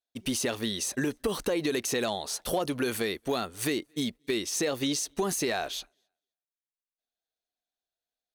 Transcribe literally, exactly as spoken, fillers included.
V I P Service, le portail de l'excellence. w w w point v i p service point c h